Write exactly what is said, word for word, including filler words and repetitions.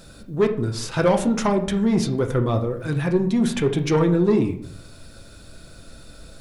Witness had often tried to reason with her mother and had induced her to join a league.